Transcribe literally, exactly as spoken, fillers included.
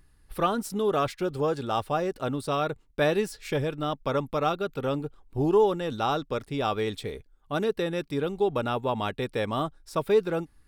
ફ્રાન્સનો રાષ્ટ્રધ્વજ લાફાયૅત અનુસાર પૅરિસ શહેરના પરંપરાગત રંગ ભૂરો અને લાલ પરથી આવેલ છે અને તેને તિરંગો બનાવવા માટે તેમાં સફેદ રંગ